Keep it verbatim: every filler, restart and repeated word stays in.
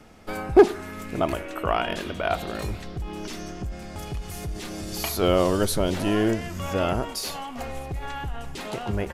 And I'm like crying in the bathroom. So we're just gonna do that. It might